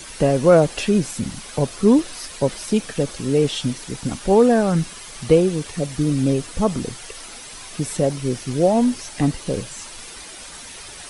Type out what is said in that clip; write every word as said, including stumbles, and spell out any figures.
there were treason or proofs of secret relations with Napoleon, they would have been made public, he said with warmth and haste.